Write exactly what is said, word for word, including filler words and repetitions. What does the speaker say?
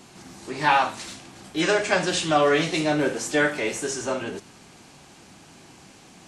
we have either a transition metal or anything under the staircase. This is under the